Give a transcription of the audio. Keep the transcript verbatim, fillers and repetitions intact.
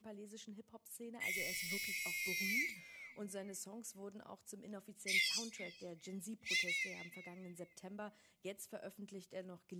walisischen Hip-Hop-Szene. Also er ist wirklich auch berühmt und seine Songs wurden auch zum inoffiziellen Soundtrack der Gen Z-Proteste am vergangenen September. Jetzt veröffentlicht er noch